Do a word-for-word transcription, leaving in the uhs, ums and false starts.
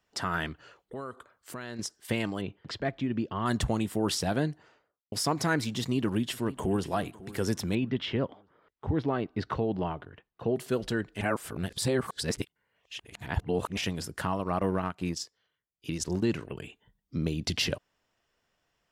time, work, friends, family, expect you to be on twenty-four seven? Well, sometimes you just need to reach for a Coors Light because it's made to chill. Coors Light is cold lagered, cold filtered, and is the Colorado Rockies. It is literally made to chill.